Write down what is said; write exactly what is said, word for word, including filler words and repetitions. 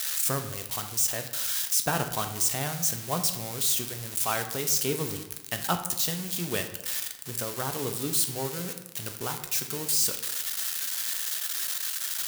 firmly upon his head, spat upon his hands, and once more, stooping in the fireplace, gave a leap, and up the chimney he went, with a rattle of loose mortar and a black trickle of soot.